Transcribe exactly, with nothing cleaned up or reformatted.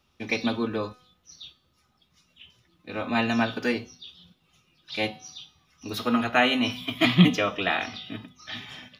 Yung kahit magulo. Pero mahal na mahal ko to eh. Kahit gusto ko nang katayin eh. Joke lang.